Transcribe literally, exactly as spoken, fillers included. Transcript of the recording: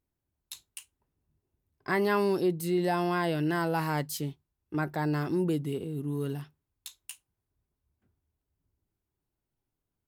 Anyanwụ ejirila nwayọọ na-alaghachi maka na mgbede eruola.